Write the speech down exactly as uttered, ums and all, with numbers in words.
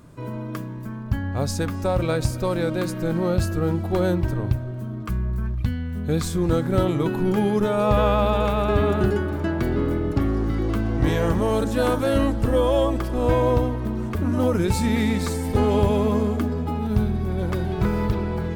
Aceptar la historia de este nuestro encuentro es una gran locura. Mi amor, ya ven pronto, no resisto.